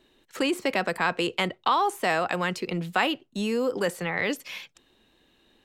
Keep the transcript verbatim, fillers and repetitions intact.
Please pick up a copy. And also, I want to invite you listeners